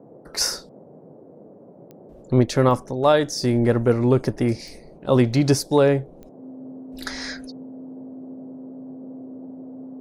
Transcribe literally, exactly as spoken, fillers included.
Let me turn off the lights so you can get a better look at the L E D display.